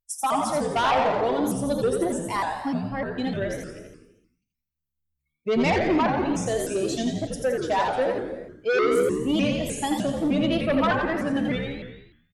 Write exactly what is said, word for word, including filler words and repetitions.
Sponsored by the Rollins School of Business at Point Park University. The American Marketing Association Pittsburgh chapter is the essential community for marketers in the region.